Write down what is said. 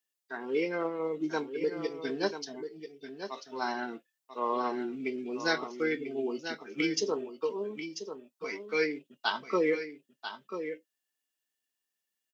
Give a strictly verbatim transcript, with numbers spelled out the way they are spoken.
cái uh, đi ra một cái bệnh viện gần nhất, chẳng bệnh viện gần nhất hoặc là uh, mình muốn ra cà phê mình ngồi ra phải đi chắc là một cỡ đi chắc là bảy cây tám cây tám cây